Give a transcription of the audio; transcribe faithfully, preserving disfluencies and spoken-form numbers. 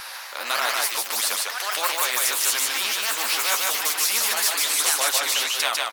на радість бабуся, порпається в землі, ну, живе повноцінним своїм собачим життям.